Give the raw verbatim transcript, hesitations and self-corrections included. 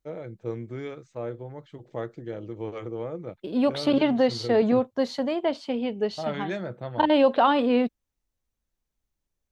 Yani tanıdığı sahip olmak çok farklı geldi bu arada bana da. Yok, Devam şehir edebilirsin dışı, tabii ki. yurt dışı değil de şehir dışı Ha hani. öyle mi? Tamam. Hani yok, ay,